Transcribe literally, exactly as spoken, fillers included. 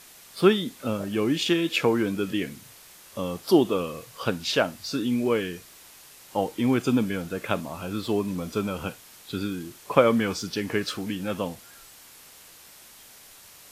所以呃，有一些球员的脸呃做得很像，是因为哦，因为真的没有人在看吗？还是说你们真的很就是快要没有时间可以处理那种